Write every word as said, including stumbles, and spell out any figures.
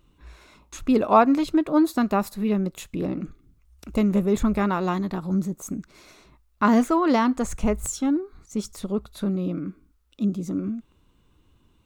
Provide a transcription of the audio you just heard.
Spiel ordentlich mit uns, dann darfst du wieder mitspielen. Denn wer will schon gerne alleine da rumsitzen? Also lernt das Kätzchen, sich zurückzunehmen in diesem